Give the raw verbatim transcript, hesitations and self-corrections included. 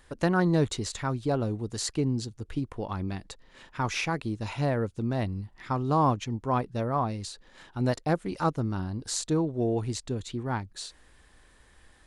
But then I noticed how yellow were the skins of the people I met, how shaggy the hair of the men, how large and bright their eyes, and that every other man still wore his dirty rags.